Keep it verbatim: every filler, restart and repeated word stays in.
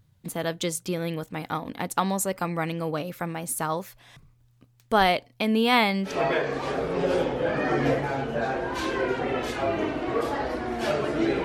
instead of just dealing with my own. It's almost like I'm running away from myself. But in the end, okay.